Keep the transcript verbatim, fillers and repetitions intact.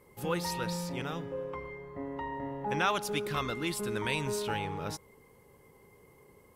voiceless, you know? And now it's become, at least in the mainstream, a